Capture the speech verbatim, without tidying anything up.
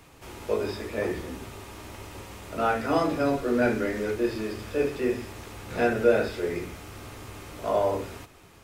for this occasion. And I can't help remembering that this is the fiftieth anniversary of